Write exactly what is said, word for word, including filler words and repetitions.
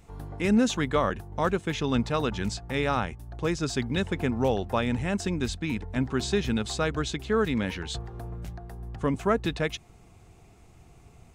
In this regard, artificial intelligence, A I, plays a significant role by enhancing the speed and precision of cybersecurity measures. From threat detection